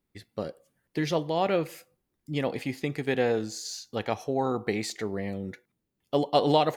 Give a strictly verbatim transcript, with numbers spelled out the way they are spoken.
but there's a lot of, you know, if you think of it as like a horror based around a, a lot of